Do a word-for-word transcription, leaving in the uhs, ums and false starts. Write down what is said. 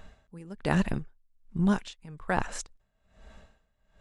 We looked at him, much impressed.